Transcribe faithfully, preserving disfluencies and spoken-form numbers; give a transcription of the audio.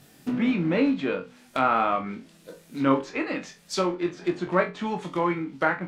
B major um, notes in it. So it's it's a great tool for going back and